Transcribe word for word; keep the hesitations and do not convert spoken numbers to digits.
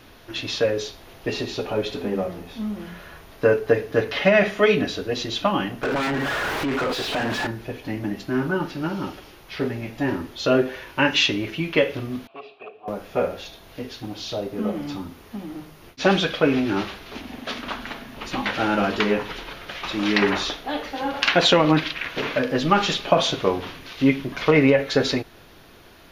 She says, this is supposed to be like this. Mm. The, the, the carefreeness of this is fine, but when you've got to spend ten, fifteen minutes, now mounting that up, trimming it down. So actually, if you get them this bit right first, it's going to save you a lot mm. of time. Mm. In terms of cleaning up, it's not a bad idea to use. That's all right, man. As much as possible, you can clear the excess ink